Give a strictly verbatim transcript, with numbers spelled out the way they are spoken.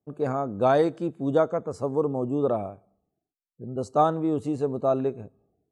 ان کے ہاں گائے کی پوجا کا تصور موجود رہا ہے، ہندوستان بھی اسی سے متعلق ہے۔